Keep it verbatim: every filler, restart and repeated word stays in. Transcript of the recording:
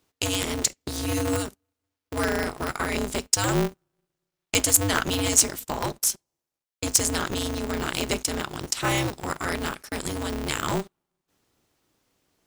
and you were or are a victim, it does not mean it is your fault. It does not mean you were not a victim at one time or are not currently one now.